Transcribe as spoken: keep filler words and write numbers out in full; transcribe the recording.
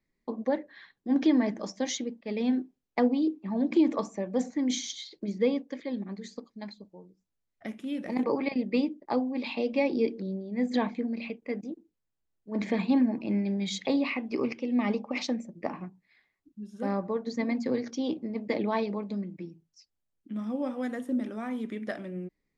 أكبر ممكن ما يتأثّرش بالكلام أوي، هو ممكن يتأثّر بس مش مش زي الطفل اللي ما عندوش ثقة في نَفْسه خالص. اكيد فأنا اكيد. باقول البيت أول حاجة ي يعني نزرع فيهم الحتّة دي، ونفهّمهم إن مش أي حد يقول كلمة عليك وِحشة نصدّقها. بالظبط. فبرضه زي ما أنتِ قُلتِ نبدأ الوعي برضه من البيت. ما هو هو لازم الوعي بيبدأ من